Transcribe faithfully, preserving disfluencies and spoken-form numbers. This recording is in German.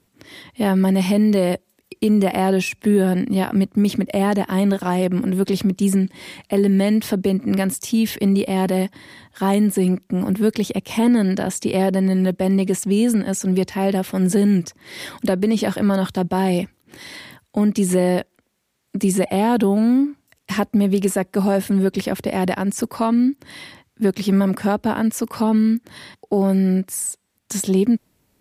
ja, meine Hände in der Erde spüren, ja, mit mich mit Erde einreiben und wirklich mit diesem Element verbinden, ganz tief in die Erde reinsinken und wirklich erkennen, dass die Erde ein lebendiges Wesen ist und wir Teil davon sind. Und da bin ich auch immer noch dabei. Und diese, diese Erdung hat mir, wie gesagt, geholfen, wirklich auf der Erde anzukommen, wirklich in meinem Körper anzukommen und das Leben